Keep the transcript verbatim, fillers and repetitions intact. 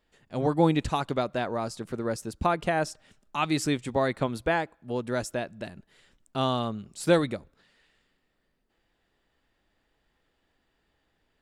And we're going to talk about that roster for the rest of this podcast. Obviously, if Jabari comes back, we'll address that then. Um, so there we go.